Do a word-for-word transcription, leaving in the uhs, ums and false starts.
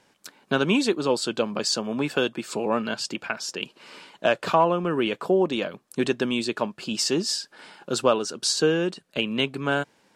Now, the music was also done by someone we've heard before on Nasty Pasty, uh, Carlo Maria Cordio, who did the music on Pieces, as well as Absurd, Enigma,